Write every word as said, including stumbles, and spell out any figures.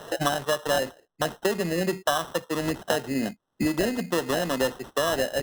mais atrás. Mas todo mundo passa por uma estadia. E o grande problema dessa história é